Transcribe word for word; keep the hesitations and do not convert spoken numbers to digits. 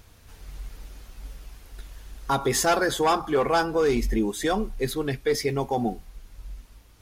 A pesar de su amplio rango de distribución, es una especie no común.